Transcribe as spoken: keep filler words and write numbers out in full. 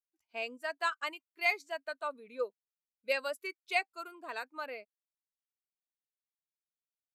Hang जाता आनी crash जाता तो व्हिडियो. वेवस्थीत चॅक करून घालात मरे.